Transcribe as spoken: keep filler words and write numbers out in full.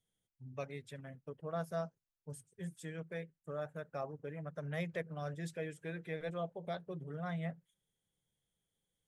बगीचे में तो थोड़ा सा उस इस चीजों पे थोड़ा सा काबू करिए, मतलब नई टेक्नोलॉजीज का यूज करिए कि अगर जो आपको कार को धुलना ही है